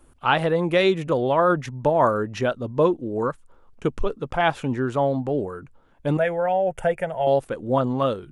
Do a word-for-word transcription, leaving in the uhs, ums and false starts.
I had engaged a large barge at the boat wharf to put the passengers on board, and they were all taken off at one load.